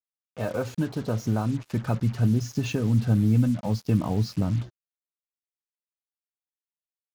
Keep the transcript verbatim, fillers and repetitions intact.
Er öffnete das Land für kapitalistische Unternehmen aus dem Ausland.